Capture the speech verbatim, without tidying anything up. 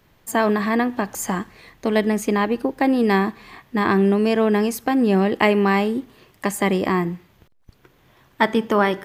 Sa unahan ng paksa, tulad ng sinabi ko kanina na ang numero ng Espanyol ay may kasarian. At ito ay